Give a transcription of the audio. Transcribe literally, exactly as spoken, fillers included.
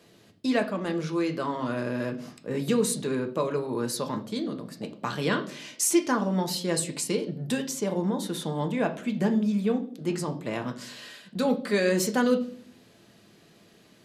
Il a quand même joué dans euh, Ius de Paolo Sorrentino, donc ce n'est pas rien. C'est un romancier à succès. Deux de ses romans se sont vendus à plus d'un million d'exemplaires. Donc euh, c'est un auteur